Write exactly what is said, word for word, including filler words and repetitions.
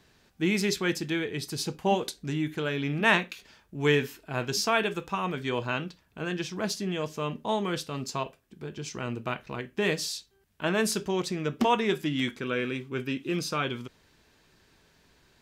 The easiest way to do it is to support the ukulele neck with uh, the side of the palm of your hand, and then just resting your thumb almost on top, but just round the back like this, and then supporting the body of the ukulele with the inside of the